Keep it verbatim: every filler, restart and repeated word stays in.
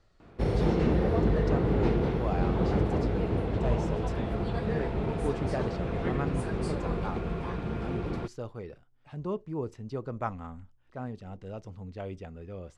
其实光是在家里面过来啊，其实这几年在收成，因为过去带的小朋友慢慢都长大了，然后也出社会了，很多比我成就更棒啊。刚刚有讲到得到总统教育奖的，就有